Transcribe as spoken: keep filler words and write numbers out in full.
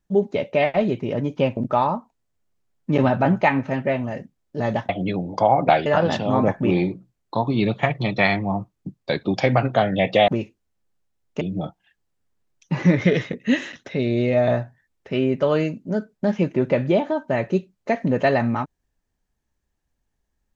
bún chả cá gì thì ở Nha Trang cũng có, nhưng mà bánh căn Phan Rang là là đặc, Ăn như cũng có đại cái đó bản là sao ngon đặc đặc biệt. biệt. Có cái gì nó khác Nha Trang không? Tại tôi thấy bánh căn Nha Trang Biệt nhưng mà thì ờ, thì tôi nó nó theo kiểu cảm giác á, và cái cách người ta làm mắm